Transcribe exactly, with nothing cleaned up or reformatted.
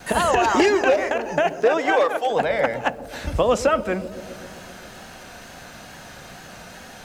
Oh, wow. You, Phil, you are full of air. Full of something.